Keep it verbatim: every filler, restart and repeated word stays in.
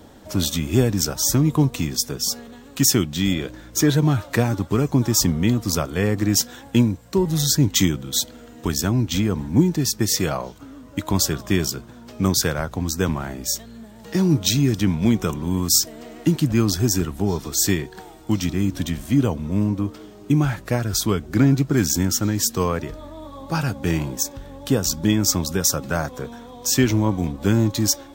de realização e conquistas. Que seu dia seja marcado por acontecimentos alegres em todos os sentidos, pois é um dia muito especial e com certeza não será como os demais. É um dia de muita luz em que Deus reservou a você o direito de vir ao mundo e marcar a sua grande presença na história. Parabéns! Que as bênçãos dessa data sejam abundantes